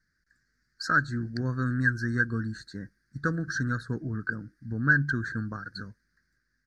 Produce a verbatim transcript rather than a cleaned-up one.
Wsadził głowę między jego liście i to mu przyniosło ulgę, bo męczył się bardzo.